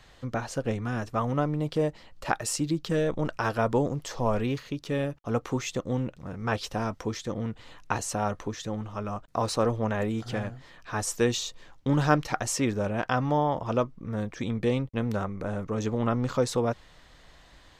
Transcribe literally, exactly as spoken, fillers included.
بحث قیمت و اونم اینه که تأثیری که اون عقبه و اون تاریخی که حالا پشت اون مکتب، پشت اون اثر، پشت اون حالا آثار هنری که اه. هستش، اون هم تأثیر داره. اما حالا تو این بین نمیدونم راجع به اونم میخوای صحبت؟